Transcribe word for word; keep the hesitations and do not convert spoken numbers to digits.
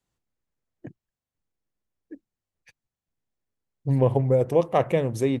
ما هم اتوقع كانوا بزي